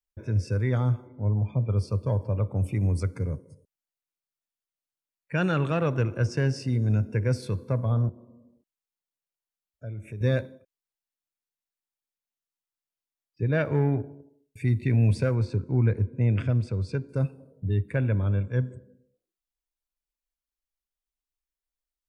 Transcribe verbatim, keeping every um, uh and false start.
سريعة والمحاضرة ستعطى لكم في مذكرات. كان الغرض الأساسي من التجسد طبعا الفداء. تلاقوا في تيموثاوس الأولى اتنين خمسة وستة بيتكلم عن الابن